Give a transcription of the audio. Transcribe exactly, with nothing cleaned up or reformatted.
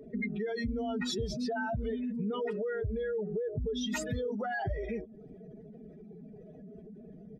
Baby girl, you know I'm just jiving. Nowhere near a whip, but she still riding.